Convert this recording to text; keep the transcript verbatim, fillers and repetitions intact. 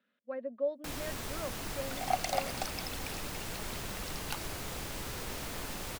Why the golden-haired girl standing before